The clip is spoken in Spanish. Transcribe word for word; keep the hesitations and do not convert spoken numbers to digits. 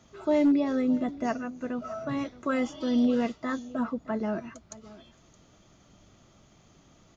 Fue enviado a Inglaterra, pero fue puesto en libertad bajo palabra.